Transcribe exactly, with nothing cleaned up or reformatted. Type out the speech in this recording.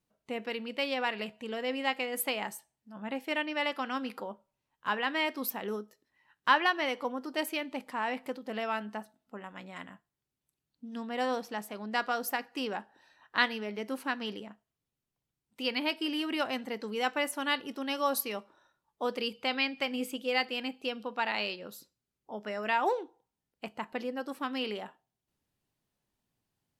te permite llevar el estilo de vida que deseas, no me refiero a nivel económico, háblame de tu salud, háblame de cómo tú te sientes cada vez que tú te levantas por la mañana. Número dos, la segunda pausa activa, a nivel de tu familia. ¿Tienes equilibrio entre tu vida personal y tu negocio? O tristemente ni siquiera tienes tiempo para ellos. O peor aún, estás perdiendo a tu familia.